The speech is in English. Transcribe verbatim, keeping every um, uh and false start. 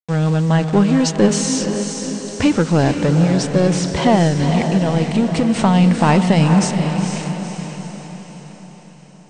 room and like, well, here's this paperclip and here's this pen, and here, you know, like you can find five things